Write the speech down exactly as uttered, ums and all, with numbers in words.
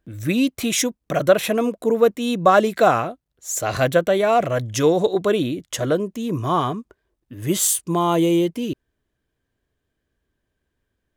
वीथिषु प्रदर्शनं कुर्वती बालिका सहजतया रज्जोः उपरि चलन्ती मां विस्माययति।